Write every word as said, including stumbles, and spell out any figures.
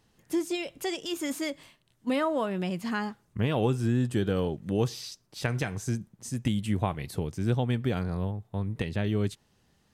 这句这个意思是没有我也没差。没有，我只是觉得我想讲是是第一句话没错，只是后面不想想说哦，你等一下又会